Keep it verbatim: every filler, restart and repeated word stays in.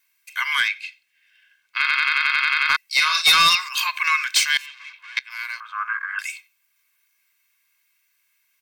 I'm like, uh, y'all, y'all hopping on the train. I'm glad I was on it early.